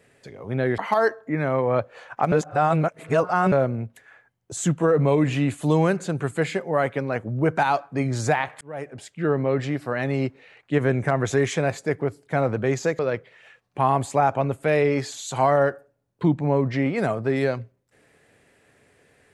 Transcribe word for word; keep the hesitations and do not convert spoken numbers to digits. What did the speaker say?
ago. We know your heart, you know, uh, I'm just on um, super emoji fluent and proficient where I can like whip out the exact right obscure emoji for any given conversation. I stick with kind of the basic, like palm slap on the face, heart, poop emoji, you know, the... Uh,